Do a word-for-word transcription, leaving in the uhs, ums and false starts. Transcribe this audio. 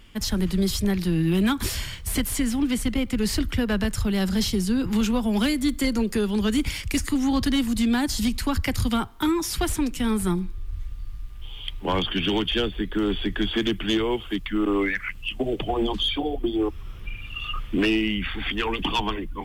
match des demi-finales de N un. Cette saison, le V C P a été le seul club à battre les Havrais chez eux. Vos joueurs ont réédité donc euh, vendredi. Qu'est-ce que vous retenez, vous, du match? Victoire quatre-vingt-un soixante-quinze. Bon, ce que je retiens, c'est que c'est que c'est les playoffs et que effectivement on prend une option, mais, mais il faut finir le travail.